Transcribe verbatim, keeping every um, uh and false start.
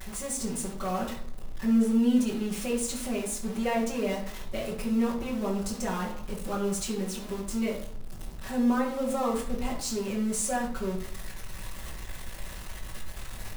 existence of God, and was immediately face to face with the idea that it could not be wrong to die if one was too miserable to live. Her mind revolved perpetually in this circle